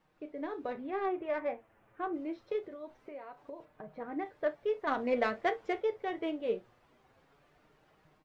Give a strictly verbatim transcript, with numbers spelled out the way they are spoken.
कितना बढ़िया आइडिया है। हम निश्चित रूप से आपको अचानक सबके सामने लाकर चकित कर देंगे।